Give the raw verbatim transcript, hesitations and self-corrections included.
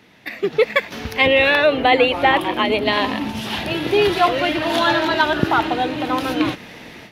Ano ang balita sa kanila? Hindi, hindi ako pwede kumuha ng malaki ng papagalit ka na ako na nga.